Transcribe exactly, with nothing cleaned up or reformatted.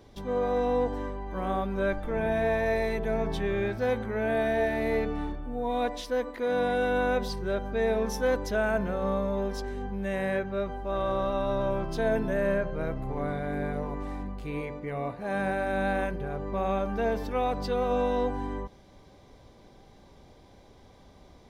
From the cradle to the grave, watch the curves, the fields, the tunnels, never falter, never quail. Keep your hand upon the throttle,